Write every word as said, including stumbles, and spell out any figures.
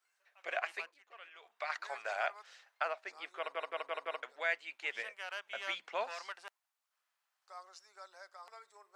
But I think you've got to look back on that, and I think you've got to, got to, got to, got to, got to where do you give it? A B plus?